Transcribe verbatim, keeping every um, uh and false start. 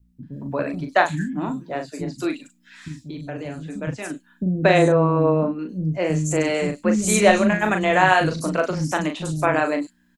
pueden quitar, ¿no? Ya eso ya es tuyo. Y perdieron su inversión. Pero, este, pues sí, de alguna manera los contratos están hechos para